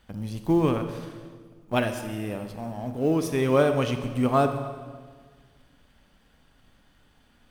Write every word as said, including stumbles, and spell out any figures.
musicaux. euh, voilà, c'est en, en gros, c'est ouais, moi j'écoute du rap.